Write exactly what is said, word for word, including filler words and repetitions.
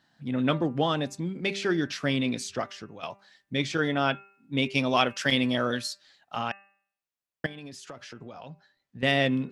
You know, number one, it's make sure your training is structured well. Make sure you're not making a lot of training errors. Uh, training is structured well. Then